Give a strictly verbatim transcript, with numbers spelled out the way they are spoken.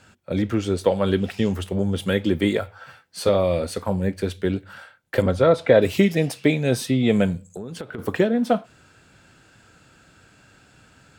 og lige pludselig står man lidt med kniven for struben, hvis man ikke leverer, så, så kommer man ikke til at spille. Kan man så skære det helt ind til benet og sige, jamen, Odense har købt forkert ind så?